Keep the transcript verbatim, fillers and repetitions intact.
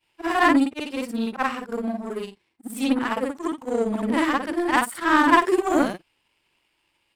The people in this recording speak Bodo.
आंनि पेकेजनि बाहागो महरै जिम आरो पुलखौ मोननो हागोन होनना सानाखैमोन।